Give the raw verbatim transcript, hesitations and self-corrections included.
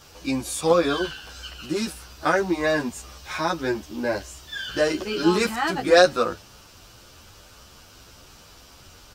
in soil, these army ants haven't nests. They, they live together.